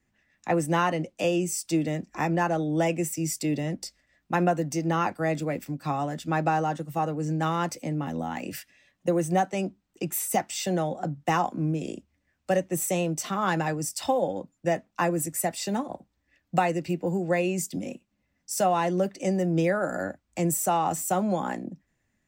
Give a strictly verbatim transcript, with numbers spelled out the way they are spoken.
I was not an A student. I'm not a legacy student. My mother did not graduate from college. My biological father was not in my life. There was nothing exceptional about me. But at the same time, I was told that I was exceptional by the people who raised me. So I looked in the mirror and saw someone